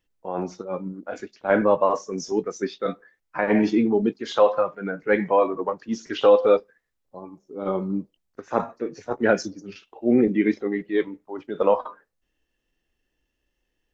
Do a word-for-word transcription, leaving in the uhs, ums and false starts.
Und ähm, als ich klein war, war es dann so, dass ich dann heimlich irgendwo mitgeschaut habe, wenn er Dragon Ball oder One Piece geschaut hat. Und ähm, das hat, das hat mir halt so diesen Sprung in die Richtung gegeben, wo ich mir dann auch